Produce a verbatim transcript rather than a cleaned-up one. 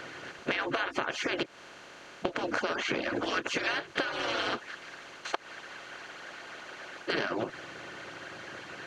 没有办法确定不科学。我觉得，嗯。